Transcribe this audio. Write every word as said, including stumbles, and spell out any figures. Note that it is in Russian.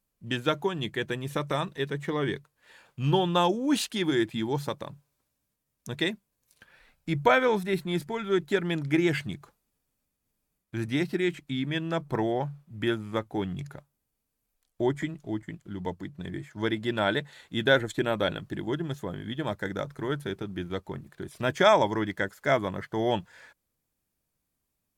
Беззаконник — это не сатан, это человек. Но наускивает его сатан. Окей? И Павел здесь не использует термин «грешник». Здесь речь именно про беззаконника. Очень-очень любопытная вещь. В оригинале и даже в синодальном переводе мы с вами видим, а когда откроется этот беззаконник. То есть сначала вроде как сказано, что он